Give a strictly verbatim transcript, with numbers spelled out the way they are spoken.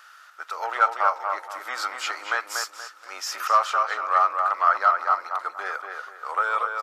בתיאוריית האובייקטיביזם שאימץ מספרה של איין ראנד כמעיין המתגבר, עורר